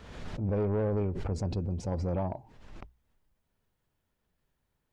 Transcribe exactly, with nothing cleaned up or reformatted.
They rarely presented themselves at all.